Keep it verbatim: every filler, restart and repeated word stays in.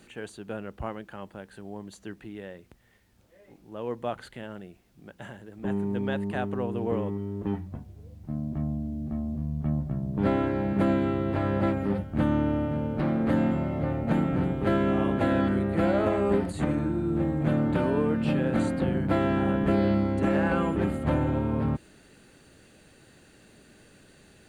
Sheriff's about an apartment complex in Warminster, P A. Lower Bucks County, the meth, the meth capital of the world. I'll never go to Dorchester. I've been down before.